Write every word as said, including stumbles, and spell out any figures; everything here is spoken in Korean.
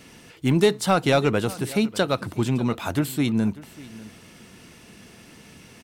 임대차 계약을 맺었을 때 세입자가 그 보증금을 받을 수 있는